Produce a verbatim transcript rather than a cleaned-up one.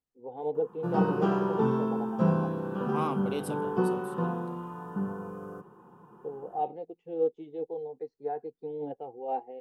वहाँ मतलब तीन चार महीने हाँ बढ़िया चल रहा है सब। तो आपने कुछ चीज़ों को नोटिस किया कि क्यों ऐसा हुआ है?